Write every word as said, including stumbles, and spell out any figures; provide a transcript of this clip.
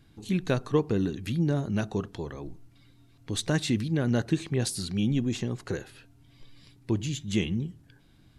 kilka kropel wina na korporał. Postacie wina natychmiast zmieniły się w krew. Po dziś dzień